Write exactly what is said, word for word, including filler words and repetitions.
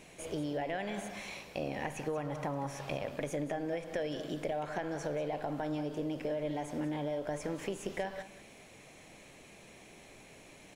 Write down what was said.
Y varones, eh, así que bueno, estamos eh, presentando esto y, y trabajando sobre la campaña que tiene que ver en la Semana de la Educación Física.